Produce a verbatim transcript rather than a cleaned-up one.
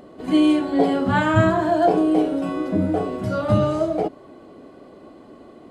Vive